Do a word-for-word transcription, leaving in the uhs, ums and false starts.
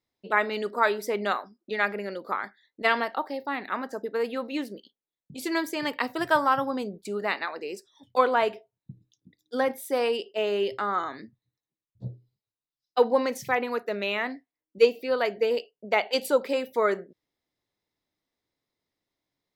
buy me a new car. You said, no, you're not getting a new car. Then I'm like, okay, fine. I'm going to tell people that you abuse me. You see what I'm saying? Like, I feel like a lot of women do that nowadays. Or like, let's say a, um, a woman's fighting with a man. They feel like they, that it's okay for